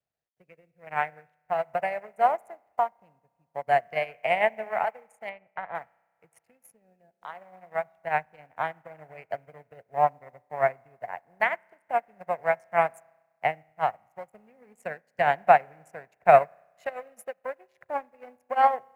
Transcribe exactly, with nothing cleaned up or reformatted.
to get into an Irish pub. But I was also talking to people that day, and there were others saying, uh-uh, it's too soon. I don't want to rush back in. I'm going to wait a little bit longer before I do that. And that's just talking about restaurants and pubs. Well, some new research done by Research Co. shows that British Columbians, well,